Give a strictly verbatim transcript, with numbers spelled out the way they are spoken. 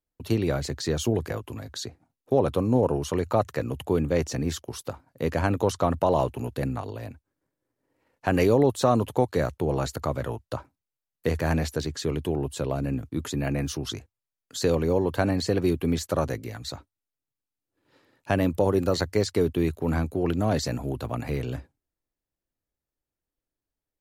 hiljaiseksi ja sulkeutuneeksi. Huoleton nuoruus oli katkennut kuin veitsen iskusta, eikä hän koskaan palautunut ennalleen. Hän ei ollut saanut kokea tuollaista kaveruutta. Ehkä hänestä siksi oli tullut sellainen yksinäinen susi. Se oli ollut hänen selviytymistrategiansa. Hänen pohdintansa keskeytyi, kun hän kuuli naisen huutavan heille.